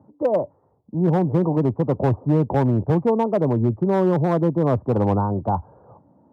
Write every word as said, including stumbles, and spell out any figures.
て、日本全国でちょっとこう冷え込み、東京なんかでも雪の予報が出てますけれども、なんか、